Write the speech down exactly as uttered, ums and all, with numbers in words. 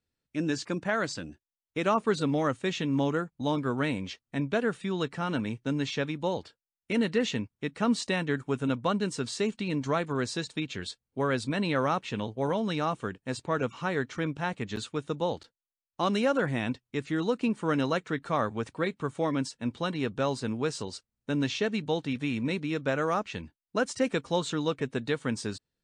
In this comparison, it offers a more efficient motor, longer range, and better fuel economy than the Chevy Bolt. In addition, it comes standard with an abundance of safety and driver assist features, whereas many are optional or only offered as part of higher trim packages with the Bolt. On the other hand, if you're looking for an electric car with great performance and plenty of bells and whistles, then the Chevy Bolt E V may be a better option. Let's take a closer look at the differences.